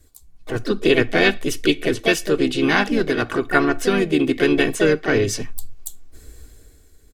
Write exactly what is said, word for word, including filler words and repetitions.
Tra tutti i reperti spicca il testo originario della proclamazione di indipendenza del paese.